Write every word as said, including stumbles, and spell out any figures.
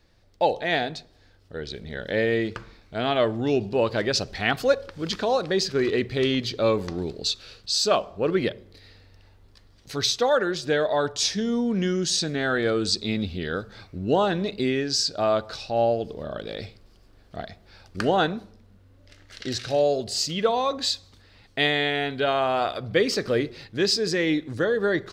Oh, and, where is it in here? A, not a rule book, I guess a pamphlet, would you call it? Basically a page of rules. So, what do we get? For starters, there are two new scenarios in here. One is uh, called, where are they? All right. One is called Sea Dogs. And uh, basically, this is a very, very